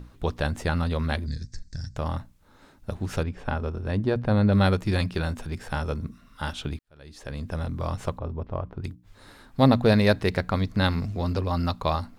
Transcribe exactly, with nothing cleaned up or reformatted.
potenciál nagyon megnőtt. Tehát a, a huszadik század az egyértelműen, de már a tizenkilencedik század második fele is szerintem ebbe a szakaszba tartozik. Vannak olyan értékek, amit nem gondol annak a